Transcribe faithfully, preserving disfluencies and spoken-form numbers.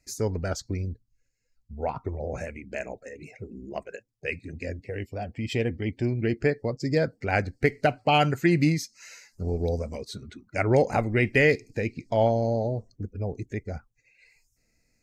Still the best Queen. Rock and roll heavy metal, baby. Loving it. Thank you again, Kerry, for that. Appreciate it. Great tune, great pick. Once again, glad you picked up on the freebies. And we'll roll them out soon, too. Gotta roll. Have a great day. Thank you all. Let me know what you think.